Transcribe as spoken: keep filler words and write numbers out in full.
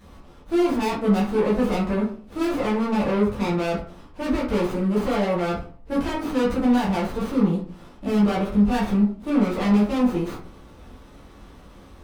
He is not the nephew of his uncle. He is only my old comrade, Herbert Grayson, the sailor lad, who comes here to the madhouse to see me, and out of compassion humours all my fancies.